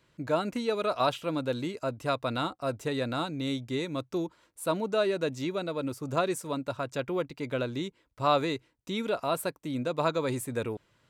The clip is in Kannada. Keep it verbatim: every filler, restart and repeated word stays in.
ಗಾಂಧಿಯವರ ಆಶ್ರಮದಲ್ಲಿ ಅಧ್ಯಾಪನ, ಅಧ್ಯಯನ, ನೇಯ್ಗೆ ಮತ್ತು ಸಮುದಾಯದ ಜೀವನವನ್ನು ಸುಧಾರಿಸುವಂತಹ ಚಟುವಟಿಕೆಗಳಲ್ಲಿ ಭಾವೆ ತೀವ್ರ ಆಸಕ್ತಿಯಿಂದ ಭಾಗವಹಿಸಿದರು.